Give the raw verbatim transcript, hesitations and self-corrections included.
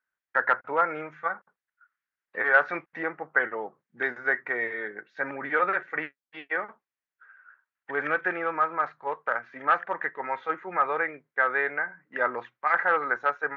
cacatúa ninfa eh, hace un tiempo, pero desde que se murió de frío, pues no he tenido más mascotas, y más porque como soy fumador en cadena y a los pájaros les hace